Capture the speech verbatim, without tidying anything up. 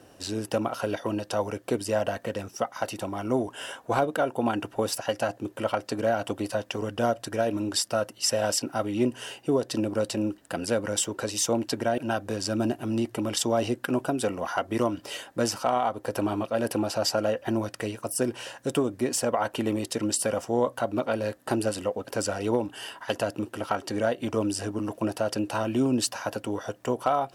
ዝተማእኸለ ሕውነታዊ ርክብ ዝያዳ ከደንፍዕ ሓቲቶም ኣለዉ ወሃቢ ቃል ኮማንድ ፖስት ሓይልታት ምክልኻል ትግራይ አቶ ጌታቸው ረዳ ትግራይ መንግስታት ኢሳያስን አብይን ህይወት ንብረትን ከም ዘብረሱ ከሲሶም ትግራይ ናብ ዘመን እምኒ ክመልስዋ ይህቅኑ ከም ዘለዎ ሓቢሮም በዚ ኸኣ ኣብ ከተማ መቐለ ተመሳሳላይ ዕንወት ከይቅጽል እቲ ውግእ ሰብዓ ኪሎ ሜትር ምስተረፎ ካብ መቐለ ከም ዘዝለቁ ተዛሪቦም ሓይልታት ምክልኻል ትግራይ ኢዶም ዝህብሉ ኩነታት እንተሃልዩ ንስተሓተቱ ሕቶ ኸኣ